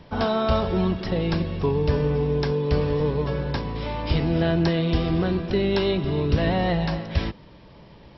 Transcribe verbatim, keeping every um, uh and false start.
Hình là này mình tên ngủ lẽ